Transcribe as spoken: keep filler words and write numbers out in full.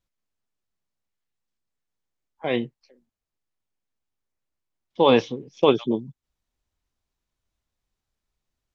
はい。そうです。そうですね。